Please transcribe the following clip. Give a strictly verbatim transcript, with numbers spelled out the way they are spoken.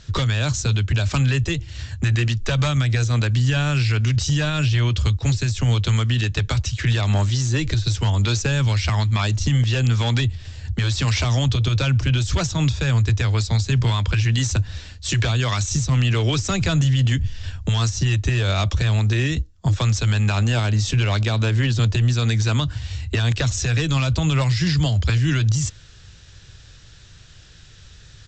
Commerce, depuis la fin de l'été, des débits de tabac, magasins d'habillage, d'outillage et autres concessions automobiles étaient particulièrement visés, que ce soit en Deux-Sèvres, Charente-Maritime, Vienne, Vendée, mais aussi en Charente. Au total, plus de soixante faits ont été recensés pour un préjudice supérieur à six cent mille euros. Cinq individus ont ainsi été appréhendés. En fin de semaine dernière, à l'issue de leur garde à vue, ils ont été mis en examen et incarcérés dans l'attente de leur jugement prévu le dix.